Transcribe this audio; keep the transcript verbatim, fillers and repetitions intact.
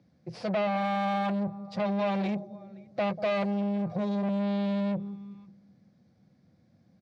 อิสดามชวลิตตะกันภูมิ